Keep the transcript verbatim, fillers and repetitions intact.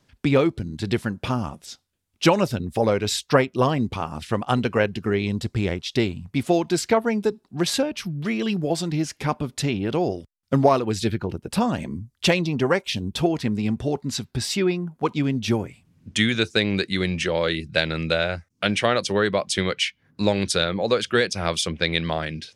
Be open to different paths. Jonathan followed a straight-line path from undergrad degree into PhD before discovering that research really wasn't his cup of tea at all. And while it was difficult at the time, changing direction taught him the importance of pursuing what you enjoy. Do the thing that you enjoy then and there, and try not to worry about too much long-term, although it's great to have something in mind.